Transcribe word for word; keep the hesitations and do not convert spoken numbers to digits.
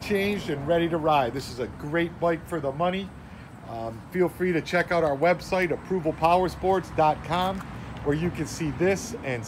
changed and ready to ride. This is a great bike for the money. Um, feel free to check out our website, approval power sports dot com, where you can see this and